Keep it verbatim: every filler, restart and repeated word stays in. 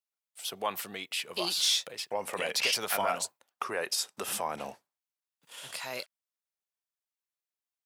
So one from each of each. us, basically. One from yeah, each. To get to the final. Creates the final. Okay.